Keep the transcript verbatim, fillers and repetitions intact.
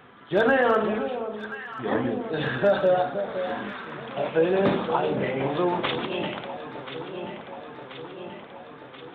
Gene yandık. Yandık. Aferin. Ay be.